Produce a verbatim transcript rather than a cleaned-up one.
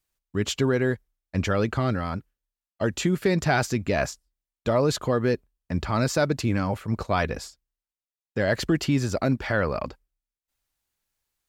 Rich DeRitter and Charlie Conron, are two fantastic guests, Darlis Corbett and Tana Sabatino from Clydus. Their expertise is unparalleled.